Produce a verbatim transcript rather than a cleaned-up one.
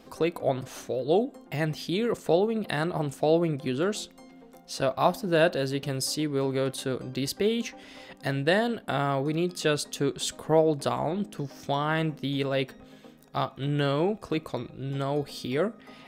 click on follow, and here following and unfollowing users. So after that, as you can see, we'll go to this page, and then uh, we need just to scroll down to find the like uh, no, click on no here,